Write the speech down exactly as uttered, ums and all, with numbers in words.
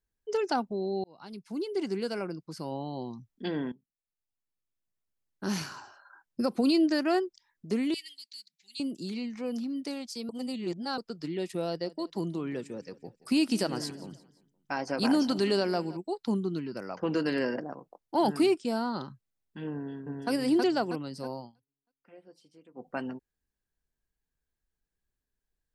힘들다고. 아니, 본인들이 늘려달라고 그래놓고서. 음, 아휴. 그러니까 본인들은 늘리는 것도 본인 일은 힘들지만 늘리나 또 늘려줘야 되고 돈도 올려줘야 되고. 그 얘기잖아, 지금. 음, 맞아, 인원도 맞아. 늘려달라고 그러고 돈도 늘려달라고. 돈도 늘려달라고. 어, 그 음, 얘기야. 음, 자기들 힘들다 그러면서. 그래서 지지를 못 받는